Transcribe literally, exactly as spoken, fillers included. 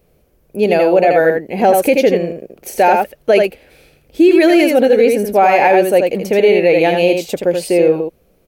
you know, you know whatever, whatever Hell's Kitchen stuff. Like, he really is one of the reasons why I was, like, intimidated at a young age to pursue